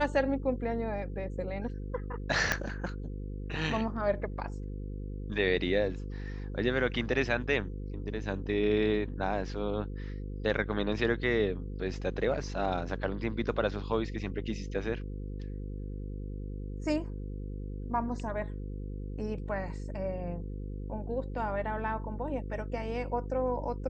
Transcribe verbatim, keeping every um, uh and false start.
a ser mi cumpleaños de, de Selena. Vamos a ver qué pasa. Deberías. Oye, pero qué interesante, qué interesante. Nada, eso te recomiendo en serio que pues te atrevas a sacar un tiempito para esos hobbies que siempre quisiste hacer. Sí, vamos a ver. Y pues eh, un gusto haber hablado con vos y espero que haya otro, otro